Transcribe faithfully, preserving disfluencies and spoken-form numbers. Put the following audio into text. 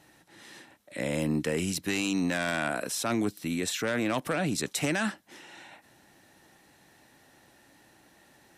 And uh, he's been uh, sung with the Australian Opera. He's a tenor.